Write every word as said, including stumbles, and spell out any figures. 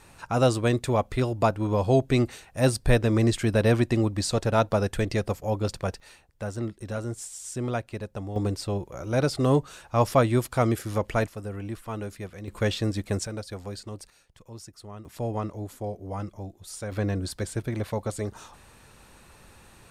Others went to appeal, but we were hoping, as per the ministry, that everything would be sorted out by the twentieth of August, but doesn't it doesn't seem like it at the moment. So uh, let us know how far you've come, if you've applied for the relief fund, or if you have any questions, you can send us your voice notes to zero six one, four one zero four, one zero seven, and we're specifically focusing